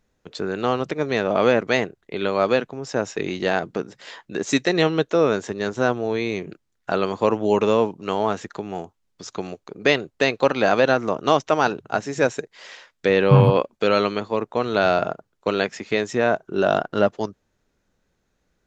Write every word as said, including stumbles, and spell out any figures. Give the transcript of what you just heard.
Muchos de, no, no tengas miedo, a ver, ven, y luego, a ver, ¿cómo se hace? Y ya, pues, de- sí tenía un método de enseñanza muy, a lo mejor burdo, ¿no? Así como, pues como, ven, ten, córrele, a ver, hazlo. No, está mal, así se hace. Ujú. Pero, pero a lo mejor con la, con la exigencia, la, la